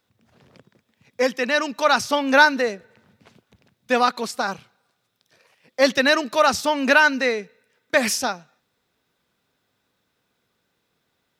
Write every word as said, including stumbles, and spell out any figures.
El tener un corazón grande te va a costar. El tener un corazón grande pesa.